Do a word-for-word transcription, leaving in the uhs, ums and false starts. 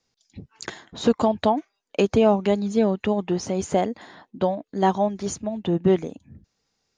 Ce canton était organisé autour de Seyssel dans l'arrondissement de Belley.